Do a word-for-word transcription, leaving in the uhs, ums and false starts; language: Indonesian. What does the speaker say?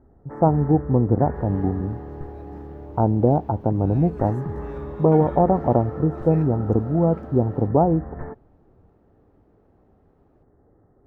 sanggup menggerakkan bumi, Anda akan menemukan bahwa orang-orang Kristen yang berbuat yang terbaik